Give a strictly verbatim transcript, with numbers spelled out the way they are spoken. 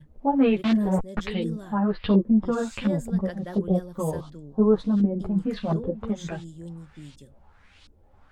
One evening walking, I was talking to a carpenter at the dead horse, who was lamenting his want of timber.